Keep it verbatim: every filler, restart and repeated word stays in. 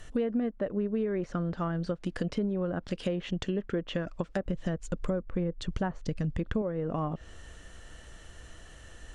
We admit that we weary sometimes of the continual application to literature of epithets appropriate to plastic and pictorial art.